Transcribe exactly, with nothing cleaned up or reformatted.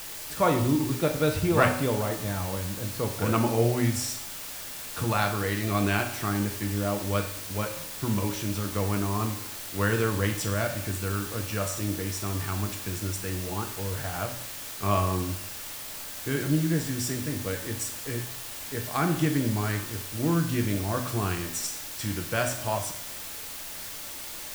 Let's call you. Who, who's got the best heel right. I feel right now, and, and so forth. And I'm always collaborating on that, trying to figure out what what promotions are going on, where their rates are at, because they're adjusting based on how much business they want or have. Um, I mean, you guys do the same thing, but it's it, if I'm giving my if we're giving our clients to the best possible